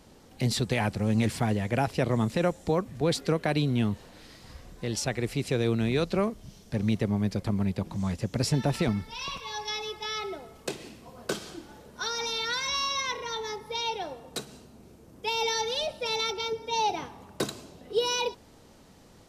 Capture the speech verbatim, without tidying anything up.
en su teatro, en el Falla. Gracias, romanceros, por vuestro cariño. El sacrificio de uno y otro permite momentos tan bonitos como este. Presentación.